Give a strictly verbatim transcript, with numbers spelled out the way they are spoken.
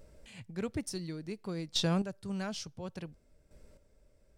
grupicu ljudi koji će onda tu našu potrebu